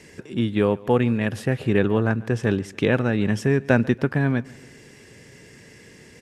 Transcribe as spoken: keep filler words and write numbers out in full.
y yo por inercia giré el volante hacia la izquierda y en ese tantito que me metí